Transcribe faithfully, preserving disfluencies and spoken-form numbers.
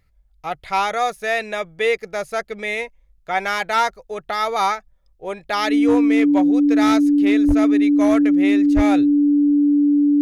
अठारह सय नब्बेक दशकमे कनाडाक ओटावा, ओण्टारियोमे बहुत रास खेलसब रिकॉर्ड भेल छल।